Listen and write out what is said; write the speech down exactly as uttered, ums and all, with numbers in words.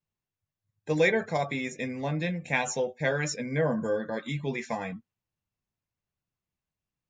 The later copies in London, Kassel, Paris and Nuremberg are equally fine.